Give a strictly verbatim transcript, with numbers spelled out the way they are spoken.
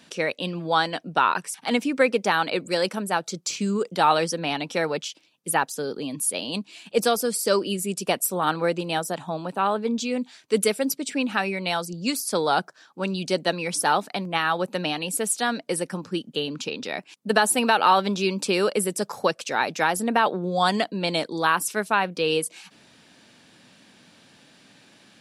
Manicure in one box. And if you break it down, it really comes out to two dollars a manicure, which is absolutely insane. It's also so easy to get salon-worthy nails at home with Olive and June. The difference between how your nails used to look when you did them yourself and now with the Mani system is a complete game changer. The best thing about Olive and June too is it's a quick dry. Dries in about one minute, lasts for five days.